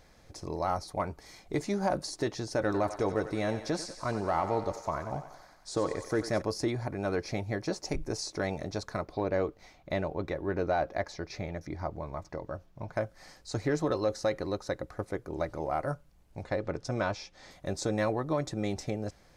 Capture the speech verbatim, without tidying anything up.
to the last one. If you have stitches that are left over at the end, just unravel the final. So if, for example, say you had another chain here, just take this string and just kind of pull it out and it will get rid of that extra chain if you have one left over. Okay, so here's what it looks like. It looks like a perfect like a ladder. Okay, but it's a mesh. And so now we're going to maintain this